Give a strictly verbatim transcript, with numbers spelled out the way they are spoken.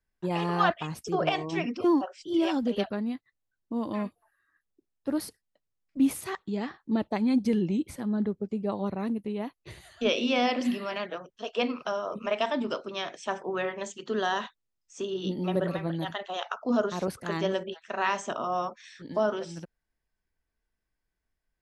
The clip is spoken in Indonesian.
Ya Eh dua, pasti two and dong. three gitu Oh harus iya gitu teriak-teriak. kan ya. Oh, oh. Hmm. Terus bisa ya matanya jeli sama dua puluh tiga orang gitu ya. Ya iya harus gimana dong. Lagian eh, mereka kan juga punya self awareness gitulah si Mm, member-membernya bener-bener kan kayak aku harus harus kan. kerja lebih keras, oh aku Mm, harus bener.